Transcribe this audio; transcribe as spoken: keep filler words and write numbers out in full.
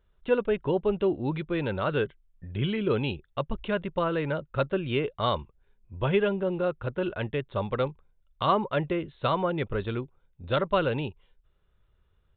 హత్యలపై కోపంతో ఊగిపోయిన నాదర్, ఢిల్లీలోని అపఖ్యాతిపాలైన ఖత్ల్.ఎ.ఆమ్, బహిరంగంగా ఖత్ల్ అంటే చంపడం, ఆమ్ అంటే సామాన్య ప్రజలు, జరపాలని